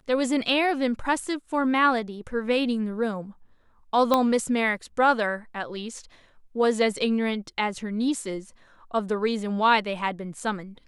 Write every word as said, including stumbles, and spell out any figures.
There was an air of impressive formality pervading the room, although Miss Merrick's brother, at least, was as ignorant as her nieces of the reason why they had been summoned.